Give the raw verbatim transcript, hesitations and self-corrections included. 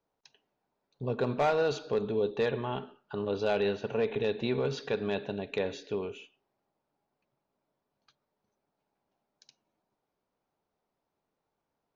L'acampada es pot dur a terme en les àrees recreatives que admeten aquest ús.